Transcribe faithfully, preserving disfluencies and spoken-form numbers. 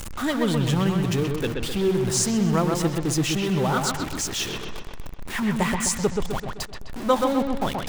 I was enjoying the joke that appeared in the same relative position in last week's issue. And that's the point. The whole point.